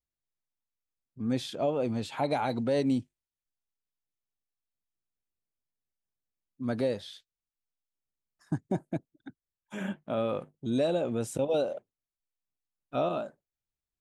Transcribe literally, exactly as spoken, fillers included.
مش اه مش حاجة عجباني. ما جاش. اه لا لا، بس هو اه